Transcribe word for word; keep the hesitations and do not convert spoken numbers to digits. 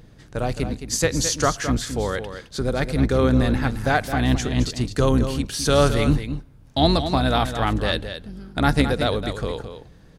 that I can set instructions for it so that I can go and then have that financial entity go and keep serving on the planet after I'm dead. And I think that that would be cool.